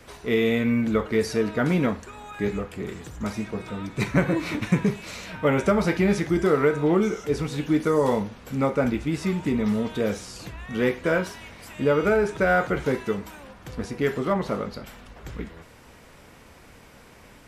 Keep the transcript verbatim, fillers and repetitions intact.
en lo que es el camino, que es lo que más importa ahorita. Bueno, estamos aquí en el circuito de Red Bull. Es un circuito no tan difícil, tiene muchas rectas y la verdad está perfecto. Así que pues vamos a avanzar. Uy.